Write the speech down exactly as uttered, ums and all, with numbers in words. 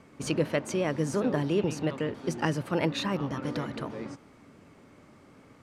Der Verzehr gesunder Lebensmittel ist also von entscheidender Bedeutung.